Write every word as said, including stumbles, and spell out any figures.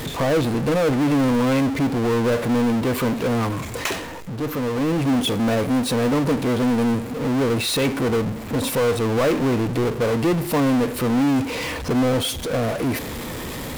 Positive. Then I was reading online, people were recommending different um, different arrangements of magnets, and I don't think there's anything really sacred or, as far as the right way to do it, but I did find that for me, the most uh,